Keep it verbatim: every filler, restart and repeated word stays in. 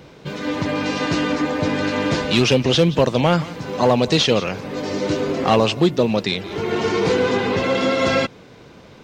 I us emplacem per demà a la mateixa hora, a les vuit del matí.